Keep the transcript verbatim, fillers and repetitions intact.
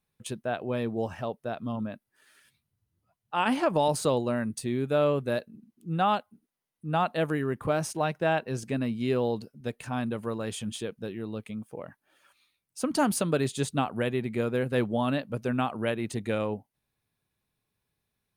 it that way will help that moment. I have also learned too, though, that not not every request like that is going to yield the kind of relationship that you're looking for. Sometimes somebody's just not ready to go there. They want it, but they're not ready to go